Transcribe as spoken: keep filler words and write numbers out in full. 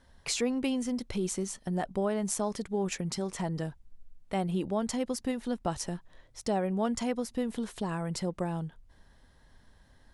String beans into pieces and let boil in salted water until tender. Then heat one tablespoonful of butter, stir in one tablespoonful of flour until brown.